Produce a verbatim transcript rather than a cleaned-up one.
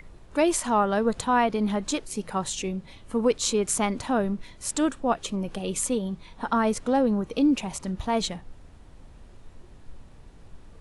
Grace Harlow, attired in her gypsy costume, for which she had sent home, stood watching the gay scene, her eyes glowing with interest and pleasure.